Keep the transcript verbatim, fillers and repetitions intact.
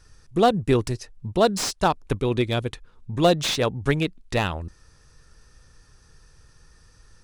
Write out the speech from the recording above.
Blood built it, blood stopped the building of it, blood shall bring it down.